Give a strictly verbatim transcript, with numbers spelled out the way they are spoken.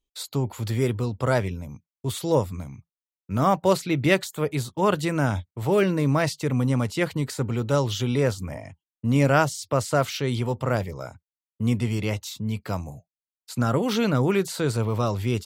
Стук в дверь был правильным, условным. Но после бегства из Ордена вольный мастер-мнемотехник соблюдал железное, не раз спасавшее его правило — не доверять никому. Снаружи на улице завывал ветер.